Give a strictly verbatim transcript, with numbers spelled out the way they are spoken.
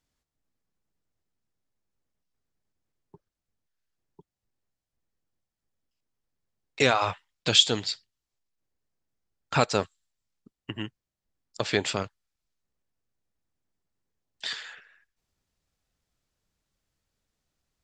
Ja, das stimmt. Hatte. Mhm. Auf jeden Fall.